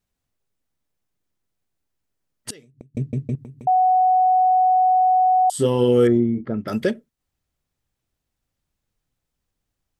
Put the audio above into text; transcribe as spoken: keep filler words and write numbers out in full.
Sí. Soy cantante.